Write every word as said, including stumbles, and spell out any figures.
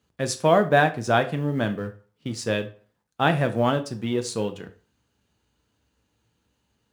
"As far back as I can remember," he said, "I have wanted to be a soldier."